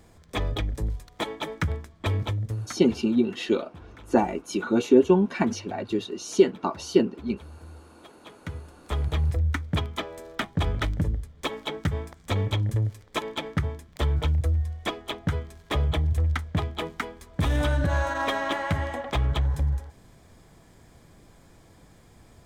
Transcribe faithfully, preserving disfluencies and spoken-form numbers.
线性映射在几何学中看起来就是线到线的映。